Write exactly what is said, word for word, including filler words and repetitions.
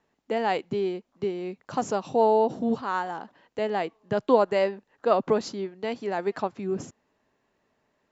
then like they they cause a whole hoo-ha lah then like the two of them go approach him then he like very confused